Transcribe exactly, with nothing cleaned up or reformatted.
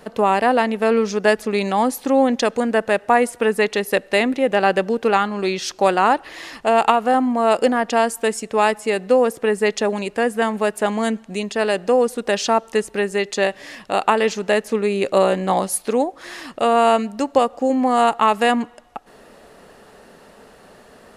la nivelul județului nostru, începând de pe paisprezece septembrie, de la debutul anului școlar. Avem în această situație douăsprezece unități de învățământ din cele două sute șaptesprezece ale județului nostru. După cum avem